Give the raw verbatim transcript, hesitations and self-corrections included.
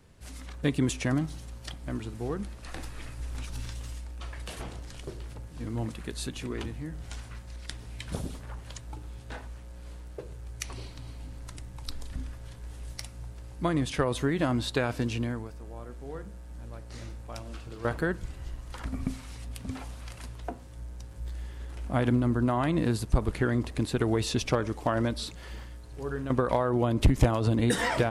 Thank you, Mister Chairman. Members of the board. Give a moment to get situated here. My name is Charles Reed. I'm a staff engineer with the Water Board. I'd like to file into the record. Item number nine is the public hearing to consider waste discharge requirements. Order number R one two thousand eight